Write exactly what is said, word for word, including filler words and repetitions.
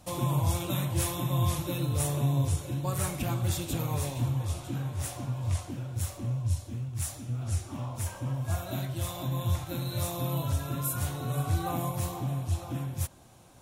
بازم کم بشه چرا